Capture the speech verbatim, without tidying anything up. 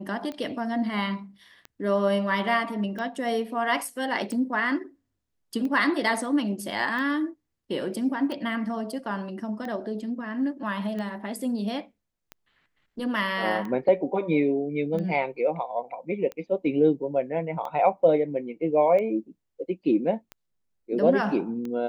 có tiết kiệm qua ngân hàng. Rồi ngoài ra thì mình có trade forex với lại chứng khoán. Chứng khoán thì đa số mình sẽ kiểu chứng khoán Việt Nam thôi, chứ còn mình không có đầu tư chứng khoán nước ngoài hay là phái sinh gì hết. Nhưng mà Ờ, mình thấy cũng có nhiều nhiều ngân ừ, hàng kiểu họ họ biết được cái số tiền lương của mình á, nên họ hay offer cho mình những cái gói tiết kiệm á, kiểu đúng gói tiết rồi. kiệm ờ,